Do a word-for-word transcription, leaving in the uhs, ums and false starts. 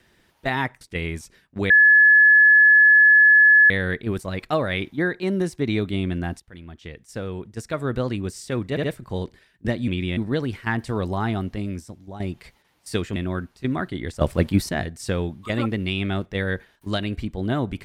back days where it was like, all right, you're in this video game and that's pretty much it. So discoverability was so difficult that you media you really had to rely on things like social in order to market yourself, like you said. So getting the name out there, letting people know, because